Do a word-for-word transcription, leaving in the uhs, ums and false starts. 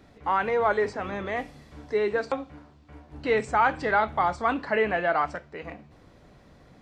आने वाले समय में तेजस्वी के साथ चिराग पासवान खड़े नजर आ सकते हैं।